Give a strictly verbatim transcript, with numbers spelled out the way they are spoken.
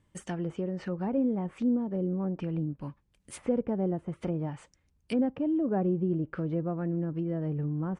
Establecieron su hogar en la cima del monte Olimpo, cerca de las estrellas. En aquel lugar idílico llevaban una vida de lo más